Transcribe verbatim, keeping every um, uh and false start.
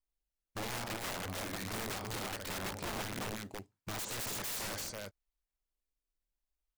se,